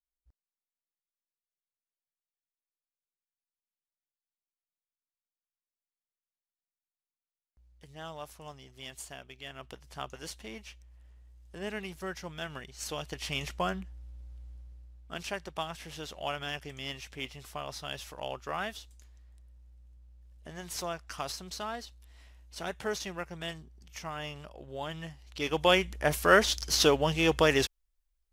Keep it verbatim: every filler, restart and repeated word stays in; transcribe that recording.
And now level on the Advanced tab again up at the top of this page. And then underneath Virtual Memory, select the Change button. Uncheck the box where it says Automatically Manage Paging File Size for all drives. And then select Custom Size. So I'd personally recommend trying one gigabyte at first. So one gigabyte is